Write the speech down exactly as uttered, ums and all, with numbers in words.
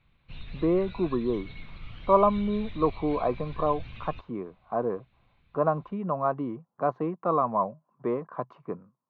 बे गुबैयै तलामनि लघु आइजेंफ्राव खाथियो आरो गोनांथि नङा दि गासै तलामाव बे खाथिगोन।